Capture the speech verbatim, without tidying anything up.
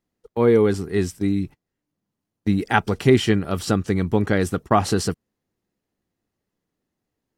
Oyo is is the the application of something, and bunkai is the process of